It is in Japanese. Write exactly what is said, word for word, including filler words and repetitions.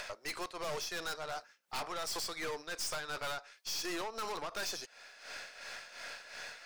御言葉を教えながら、油注ぎをね、伝えながら、いろんなもの、私たち、